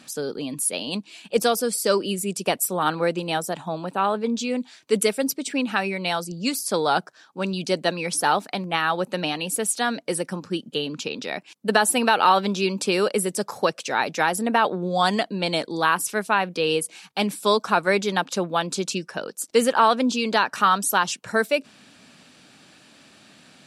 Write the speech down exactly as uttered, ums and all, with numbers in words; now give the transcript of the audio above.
absolutely insane. It's also so easy to get salon-worthy nails at home with Olive and June. The difference between how your nails used to look when you did them yourself and now with the Mani system is a complete game changer. The best thing about Olive and June too is it's a quick dry. Dries in about one minute, lasts for five days, and full coverage in up to one to two coats. Visit olive and june dot com slash perfect.